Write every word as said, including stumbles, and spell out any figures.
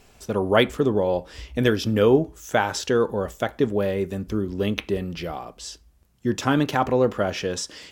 that are right for the role, and there's no faster or effective way than through LinkedIn Jobs. Your time and capital are precious,